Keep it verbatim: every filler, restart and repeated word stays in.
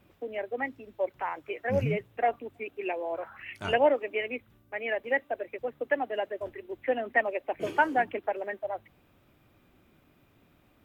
alcuni argomenti importanti, tra quelli mm-hmm. tra tutti il lavoro. Ah. Il lavoro che viene visto in maniera diversa, perché questo tema della decontribuzione è un tema che sta affrontando anche il Parlamento nazionale.